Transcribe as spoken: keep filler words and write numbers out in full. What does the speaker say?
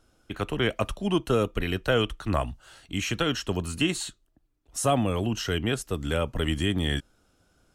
и которые откуда-то прилетают к нам и считают, что вот здесь самое лучшее место для проведения